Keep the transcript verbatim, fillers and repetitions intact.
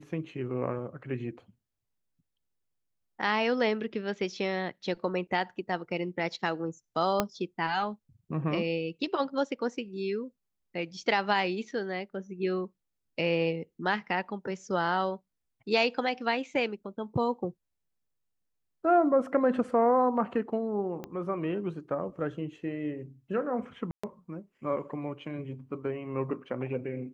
incentivo, eu acredito. Ah, eu lembro que você tinha, tinha comentado que estava querendo praticar algum esporte e tal. Uhum. É, que bom que você conseguiu, é, destravar isso, né? Conseguiu, é, marcar com o pessoal. E aí, como é que vai ser? Me conta um pouco. Então, basicamente, eu só marquei com meus amigos e tal, pra gente jogar um futebol, né? Como eu tinha dito também, meu grupo de amigos é bem